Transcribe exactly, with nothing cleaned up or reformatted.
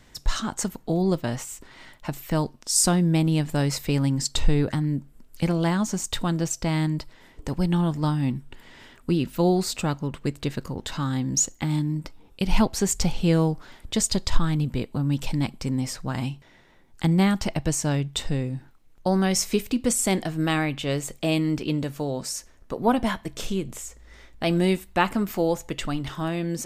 Parts of all of us have felt so many of those feelings too, and it allows us to understand that we're not alone. We've all struggled with difficult times, and it helps us to heal just a tiny bit when we connect in this way. And now to episode two. Almost fifty percent of marriages end in divorce, but what about the kids? They move back and forth between homes